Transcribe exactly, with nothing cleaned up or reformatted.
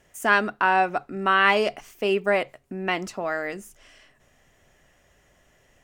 some of my favorite mentors.